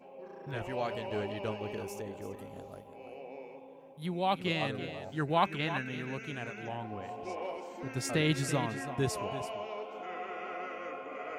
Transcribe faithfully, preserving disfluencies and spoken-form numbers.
No. If you walk into it, you don't look at the stage. You're looking at like. You walk you in. You're walking in, and you're looking at it long ways. But the stage okay. is on this way.